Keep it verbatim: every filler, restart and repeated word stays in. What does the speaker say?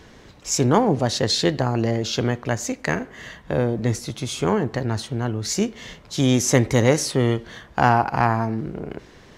Sinon, on va chercher dans les chemins classiques hein, euh, d'institutions internationales aussi qui s'intéressent à, à,